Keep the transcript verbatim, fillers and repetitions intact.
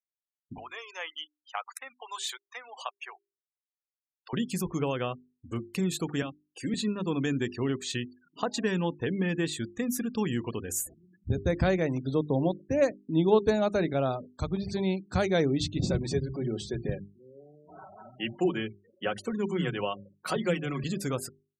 ごねん以内にひゃくてんぽの出店を発表。鳥貴族側が物件取得や求人などの面で協力し、八兵衛の店名で出店するということです。絶対海外に行くぞと思って、に号店あたりから確実に海外を意識した店作りをしてて。一方で、焼き鳥の分野では海外での技術が